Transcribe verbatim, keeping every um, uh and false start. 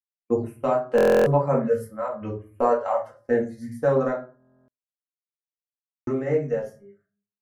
dokuz saatte bakabilirsin abi. dokuz saat artık sen fiziksel olarak yürümeye gidersin.